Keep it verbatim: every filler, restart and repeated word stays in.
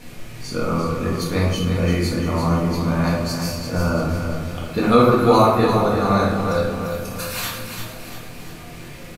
So the expansion phase and all these masks. Uh, can overclock it on it, but